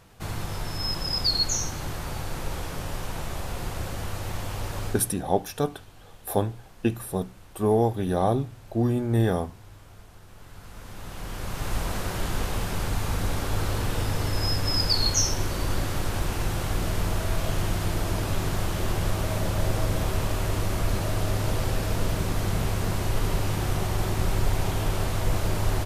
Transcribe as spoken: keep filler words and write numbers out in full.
Ist die Hauptstadt von Äquatorialguinea.